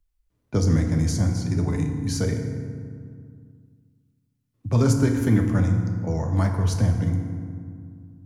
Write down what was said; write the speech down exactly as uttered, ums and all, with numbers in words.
Doesn't make any sense either way you say it. Ballistic fingerprinting or microstamping